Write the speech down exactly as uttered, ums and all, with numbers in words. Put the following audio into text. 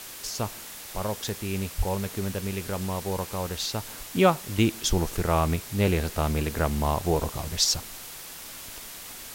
paroksetiini kolmekymmentä milligrammaa vuorokaudessa ja disulfiraami neljäsataa milligrammaa vuorokaudessa.